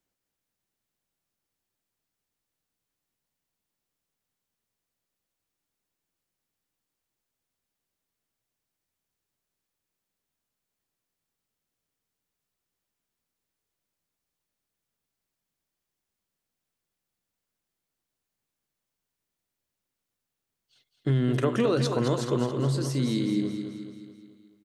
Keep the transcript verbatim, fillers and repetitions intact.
Mm, creo que lo desconozco, no, no sé si,